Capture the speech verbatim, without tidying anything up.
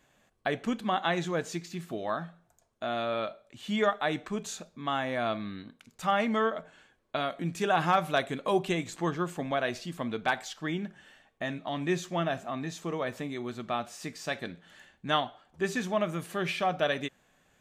I put my I S O at sixty-four. Uh, here I put my um, timer uh, until I have like an okay exposure from what I see from the back screen. And on this one, on this photo, I think it was about six seconds. Now, this is one of the first shots that I did.